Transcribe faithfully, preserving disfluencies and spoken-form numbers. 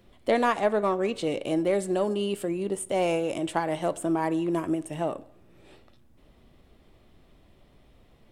they're not ever going to reach it. And there's no need for you to stay and try to help somebody you're not meant to help.